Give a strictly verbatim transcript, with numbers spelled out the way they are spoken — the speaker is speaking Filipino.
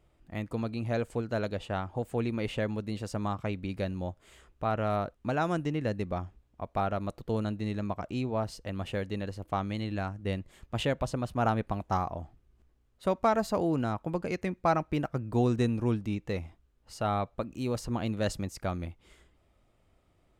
And kung maging helpful talaga siya, hopefully may share mo din siya sa mga kaibigan mo para malaman din nila, 'di ba? Para matutunan din nila makaiwas and ma-share din nila sa family nila, then ma-share pa sa mas marami pang tao. So para sa una, kumbaga ito yung parang pinaka-golden rule dito eh, sa pag-iwas sa mga investment scam eh.